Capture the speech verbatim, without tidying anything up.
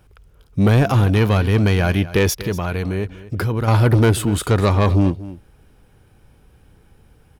میں آنے والے معیاری ٹیسٹ کے بارے میں گھبراہٹ محسوس کر رہا ہوں۔